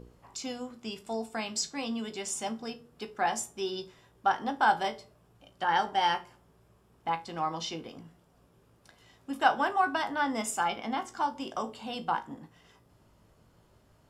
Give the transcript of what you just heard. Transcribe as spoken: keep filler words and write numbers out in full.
to the full frame screen, you would just simply depress the button above it, dial back, back to normal shooting. We've got one more button on this side, and that's called the OK button.